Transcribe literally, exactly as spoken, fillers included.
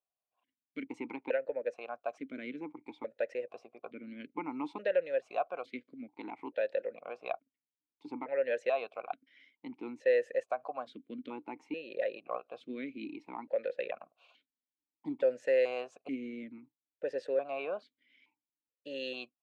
Porque siempre esperan como que se llena el taxi para irse porque son taxis específicos de la universidad. Bueno, no son de la universidad, pero sí es como que la ruta es de la universidad. Entonces van a la universidad y otro lado. Entonces están como en su punto de taxi y ahí no te subes y se van cuando se llenan. Entonces, eh, pues se suben ellos y